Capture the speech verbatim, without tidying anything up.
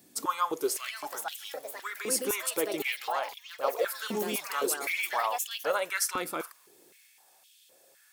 what's going on with this like open? We're basically expecting a play. Now, if the movie does really well, then I guess like five